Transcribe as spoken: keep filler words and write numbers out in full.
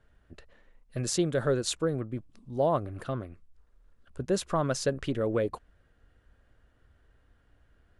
and it seemed to her that spring would be long in coming. But this promise sent Peter away.